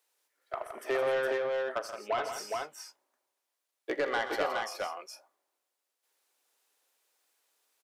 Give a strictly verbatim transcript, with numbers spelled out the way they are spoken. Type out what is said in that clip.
Jonathan Taylor, Taylor, Carson Wentz, Wentz. They get Mac Jones.